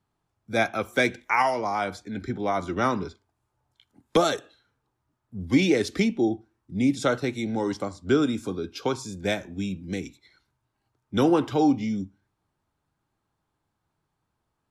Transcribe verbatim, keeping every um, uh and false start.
that affect our lives and the people's lives around us. But we as people need to start taking more responsibility for the choices that we make. No one told you